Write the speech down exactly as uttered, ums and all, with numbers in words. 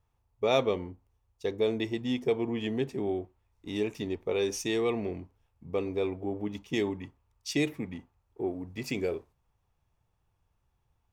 babam caggal nde heɗi kabaruji meteo yaltini paray sewal mum bangal gobuji kewɗi certuɗi o udditigal.